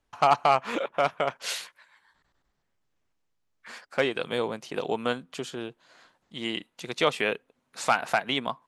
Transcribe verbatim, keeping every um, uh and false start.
哈哈哈哈，可以的，没有问题的。我们就是以这个教学反反例嘛，